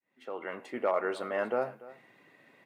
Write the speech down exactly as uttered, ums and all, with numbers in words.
children, two daughters, Amanda